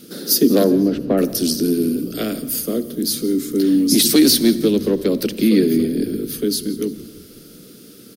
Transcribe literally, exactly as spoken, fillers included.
Sim, de algumas partes de... Ah, de facto, isso foi... foi um... Isto foi assumido pela própria autarquia? Foi, foi, foi assumido pelo...